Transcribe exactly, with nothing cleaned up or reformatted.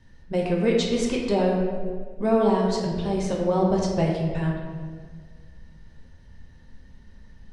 Make a rich biscuit dough, roll out and place on a well-buttered baking pan.